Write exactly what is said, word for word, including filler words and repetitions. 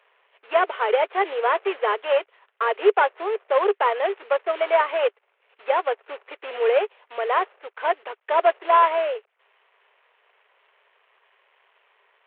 या भाड्याच्या निवासी जागेत आधीपासून सौर पॅनल्स बसवलेले आहेत. या वस्तुस्थितीमुळे मला सुखद धक्का बसला आहे.